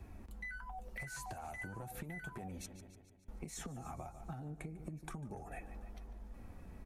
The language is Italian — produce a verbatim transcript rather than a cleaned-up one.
È stato un raffinato pianista e suonava anche il trombone.